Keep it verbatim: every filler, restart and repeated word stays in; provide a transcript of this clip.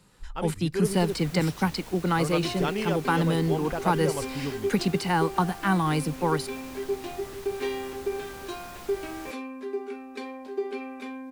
of the Conservative Democratic Organisation, Campbell Bannerman, Lord Pradis, Priti Patel, other allies of Boris